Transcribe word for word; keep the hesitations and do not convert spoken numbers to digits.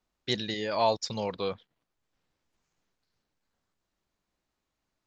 Birliği, Altın Ordu.